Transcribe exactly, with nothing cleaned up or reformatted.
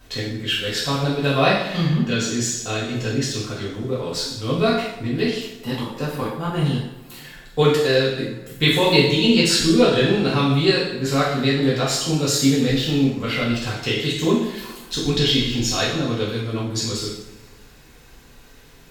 den Gesprächspartner mit dabei. Mhm. Das ist ein Internist und Kardiologe aus Nürnberg, nämlich der Doktor Volkmar Mendel. Und äh, bevor wir den jetzt hören, haben wir gesagt, werden wir das tun, was viele Menschen wahrscheinlich tagtäglich tun, zu unterschiedlichen Zeiten, aber da werden wir noch ein bisschen was